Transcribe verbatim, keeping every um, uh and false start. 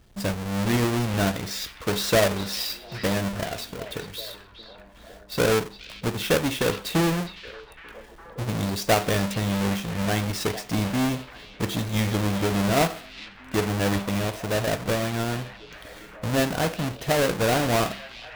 some really nice, precise bandpass filters. So with the Chevy Chev two, you can use a stop-band attenuation of ninety-six D B, which is usually good enough, given everything else that I have going on. And then I can tell it that I want